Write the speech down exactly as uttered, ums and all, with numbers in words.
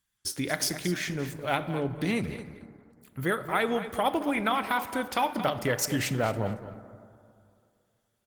the execution of Admiral Byng. Ver- I will probably not have to talk about the execution of Admiral